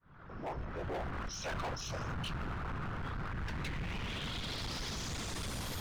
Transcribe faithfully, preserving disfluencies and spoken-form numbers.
cinquante-cinq.